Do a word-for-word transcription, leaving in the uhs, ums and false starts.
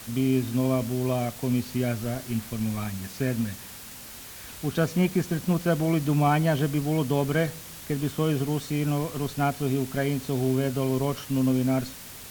by znova була комісія за інформування. Седме. Учасники стретнуться були думання, že by bolo dobre, keď by Союз Русинов, Руснацов i Ukrajincov uvedol ročnú novinárskú